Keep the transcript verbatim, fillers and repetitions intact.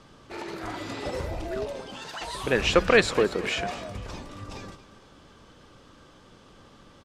Блин, что происходит вообще?